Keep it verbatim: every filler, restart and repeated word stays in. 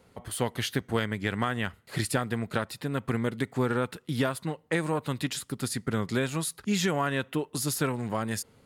посока ще поеме Германия. Християн-демократите, например, декларират ясно евроатлантическата си принадлежност и желанието за съревнование